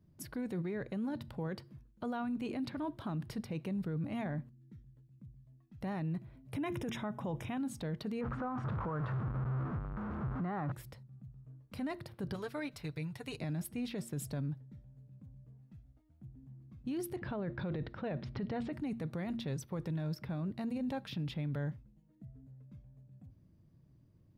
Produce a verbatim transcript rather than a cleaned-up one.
Screw the rear inlet port, allowing the internal pump to take in room air. Then, connect a charcoal canister to the exhaust port. Next, connect the delivery tubing to the anesthesia system. Use the color-coded clips to designate the branches for the nose cone and the induction chamber.